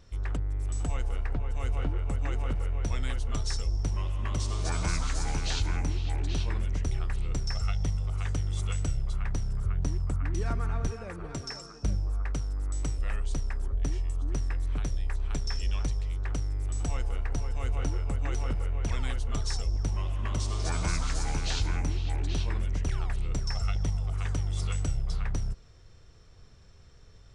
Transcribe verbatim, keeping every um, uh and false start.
Hi there, hi there, hi there. My name's Matt Self. My name's Matt Self. Parliamentary candidate for Hackney North, Hackney State. Yeah, man, how are you doing, man? Various important issues that affect Hackney, Hackney, United Kingdom. And hi there, hi there, hi there. My name's Matt Self. My name's Matt Self. Parliamentary candidate for Hackney North, Hackney State.